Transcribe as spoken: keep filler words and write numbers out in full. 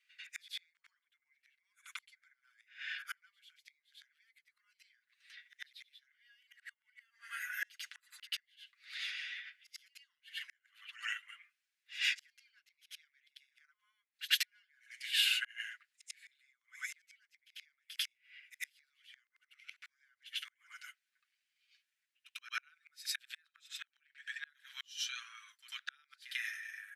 έδειξε πόλεμο τον πολιτισμό, από εκεί περνάει. Ανάμεσα στην Σερβία και την Κροατία. Έτσι η Σερβία είναι πιο πολύ ανοιχτή πολιτική εμείς. Γιατί όμως συνέβη αυτό το πράγμα? Γιατί η Λατινική Αμερική, για να πάω στην άλλη άκρη της Ιφιλίου, γιατί η Λατινική Αμερική έχει δώσει ακόμα τόσο σπουδαία μυθιστόρηματα? Το παράδειγμα της Σερβίας μας είναι πολύ πιο ακριβώς κοντά μας και